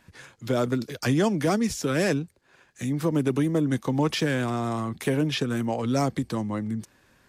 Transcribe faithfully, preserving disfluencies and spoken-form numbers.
והיום גם ישראל, אם כבר מדברים על מקומות שהקרן שלהם עולה פתאום, או הם